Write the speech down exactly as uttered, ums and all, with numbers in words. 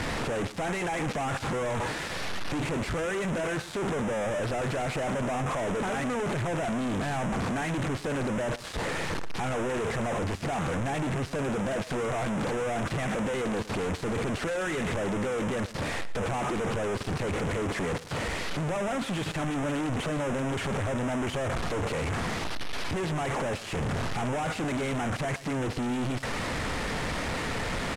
Okay, Sunday night in Foxborough, the contrarian better Super Bowl, as our Josh Applebaum called it. I don't know what the hell that means. Now, ninety percent of the bets, I don't know where they come up with this number, ninety percent of the bets were on were on Tampa Bay in this game. So the contrarian play to go against the popular play was to take the Patriots. Well, why don't you just tell me when I need plain old English what the hell the numbers are? Okay. Here's my question. I'm watching the game. I'm texting with you.